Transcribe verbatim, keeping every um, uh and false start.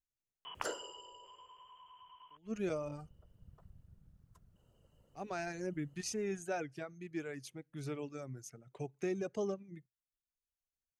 Olur ya. Ama yani ne bileyim bir şey izlerken bir bira içmek güzel oluyor mesela. Kokteyl yapalım.